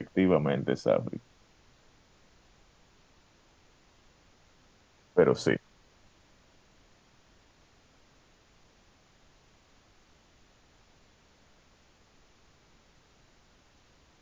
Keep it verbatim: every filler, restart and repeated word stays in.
Efectivamente, Safri. Pero sí.